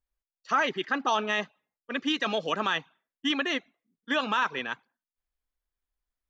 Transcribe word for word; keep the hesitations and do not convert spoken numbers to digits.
ใช่ผิดขั้นตอนไงเพราะนั้นพี่จะโมโหทำไมพี่ไม่ได้เรื่องมากเลยนะ